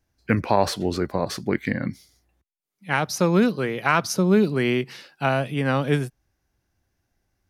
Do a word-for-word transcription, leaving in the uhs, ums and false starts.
impossible as they possibly can. Absolutely. Absolutely. Uh, you know, is